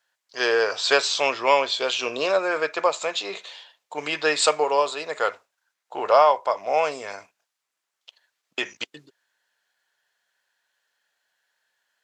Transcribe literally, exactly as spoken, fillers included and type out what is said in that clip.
É, as festas de São João e as festas juninas, né, vai ter bastante comida aí saborosa aí, né, cara? Curau, pamonha, bebida.